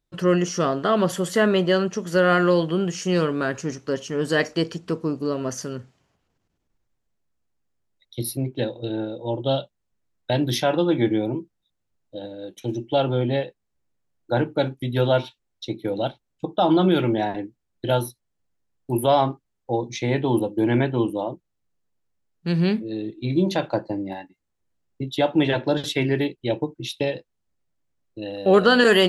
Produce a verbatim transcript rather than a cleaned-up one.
kontrollü şu anda ama sosyal medyanın çok zararlı olduğunu düşünüyorum ben çocuklar için. Özellikle TikTok uygulamasının. Kesinlikle. Ee, orada ben dışarıda da görüyorum. Ee, çocuklar böyle garip garip videolar çekiyorlar. Çok da anlamıyorum yani. Biraz uzağım. O şeye de uzak, döneme de uzağım. Hı hı. Ee, ilginç hakikaten yani. Hiç yapmayacakları şeyleri yapıp işte Oradan e,